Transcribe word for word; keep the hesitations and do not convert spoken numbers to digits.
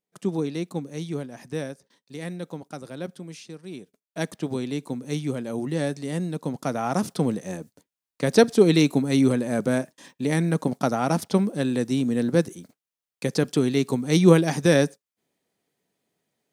أكتب إليكم أيها الأحداث لأنكم قد غلبتم الشرير. أكتب إليكم أيها الأولاد لأنكم قد عرفتم الآب. كتبت إليكم أيها الآباء لأنكم قد عرفتم الذي من البدء. كتبت إليكم أيها الأحداث